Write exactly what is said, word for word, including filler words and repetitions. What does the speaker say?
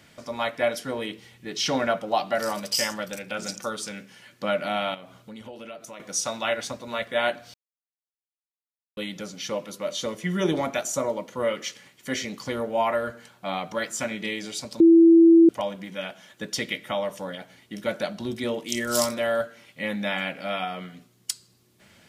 something like that. It's really, it's showing up a lot better on the camera than it does in person. But uh, when you hold it up to like the sunlight or something like that, it really doesn't show up as much. So if you really want that subtle approach, fishing clear water, uh, bright sunny days or something, probably be the the ticket color for you. You've got that bluegill ear on there and that um,